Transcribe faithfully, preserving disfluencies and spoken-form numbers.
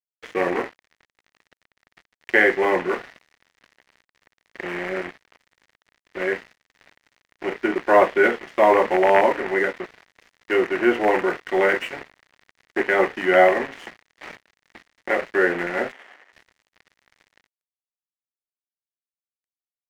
solar, Cag Lumber, and they went through the process and sawed up a log, and we got to go through his lumber collection, pick out a few items. That's very nice.